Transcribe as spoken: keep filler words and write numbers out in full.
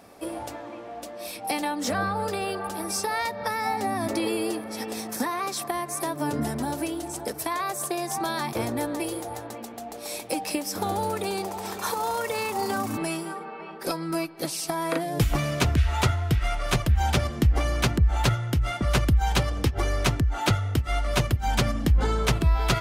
And I'm drowning inside melodies, flashbacks of our memories. The past is my enemy. It keeps holding, holding on me. Come break the silence.